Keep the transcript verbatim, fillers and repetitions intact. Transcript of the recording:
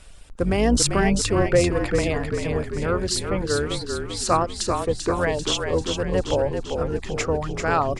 The man sprang to obey the command, and with nervous fingers sought to fit the wrench over the nipple of the controlling valve.